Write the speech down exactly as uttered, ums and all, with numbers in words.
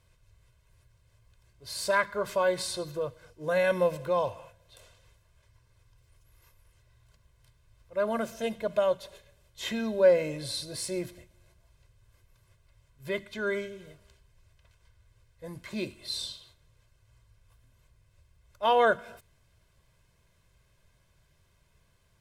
The sacrifice of the Lamb of God. But I want to think about two ways this evening. Victory and peace. Our